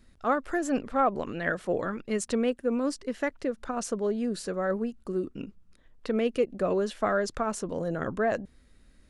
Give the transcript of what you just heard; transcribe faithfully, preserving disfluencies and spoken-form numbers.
Our present problem, therefore, is to make the most effective possible use of our wheat gluten, to make it go as far as possible in our bread.